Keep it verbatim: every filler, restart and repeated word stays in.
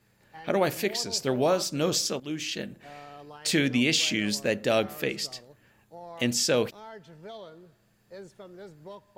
How do I fix this? There was no solution to the issues that Doug faced. And so is from this book